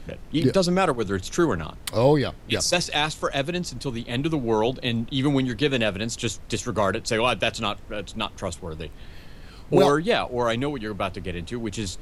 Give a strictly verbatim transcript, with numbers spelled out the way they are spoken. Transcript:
It yeah. doesn't matter whether it's true or not. Oh, yeah. yeah. Just ask for evidence until the end of the world, and even when you're given evidence, just disregard it. Say, well, that's not that's not trustworthy. Well, or, yeah, or I know what you're about to get into, which is